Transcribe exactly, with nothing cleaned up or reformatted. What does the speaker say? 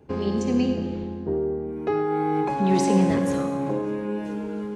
mean to me? And you were singing that song.